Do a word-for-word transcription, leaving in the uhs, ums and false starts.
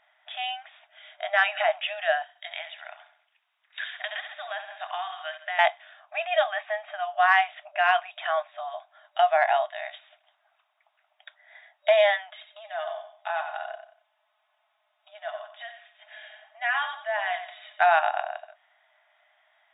kings, and now you had Judah and Israel. And this is a lesson to all of us that we need to listen to the wise, godly counsel of our elders. And, you know, uh, you know, just now that, uh,